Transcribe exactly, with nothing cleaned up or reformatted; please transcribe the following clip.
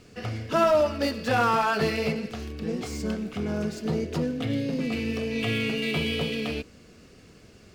Hold me, darling, listen closely to me.